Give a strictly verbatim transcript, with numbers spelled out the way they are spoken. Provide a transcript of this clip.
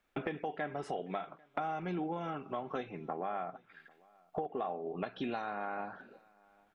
มันเป็นโปรแกรมผสมอ่ะอ่าไม่รู้ว่าน้องเคยเห็นแต่ว่าพวกเหล่านักกีฬา